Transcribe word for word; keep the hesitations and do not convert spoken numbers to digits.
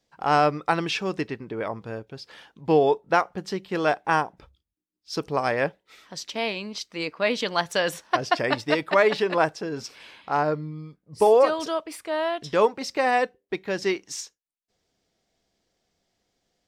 Um, and I'm sure they didn't do it on purpose. But that particular app supplier has changed the equation letters. has changed the equation letters. Um, but Still don't be scared. Don't be scared, because it's